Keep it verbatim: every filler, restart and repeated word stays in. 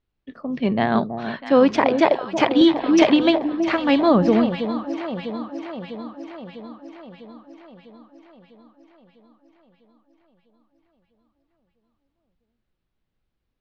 Không thể nào. Trời ơi, chạy chạy chạy đi, chạy đi Minh, thang máy mở rồi.